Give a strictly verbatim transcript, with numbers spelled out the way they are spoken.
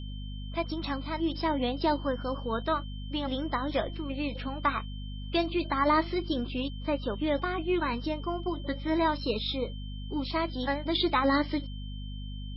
他经常参与校园教会和活动，并领导者驻日崇拜。根据达拉斯警局在九月八日晚间公布的资料显示，误杀吉恩的是达拉斯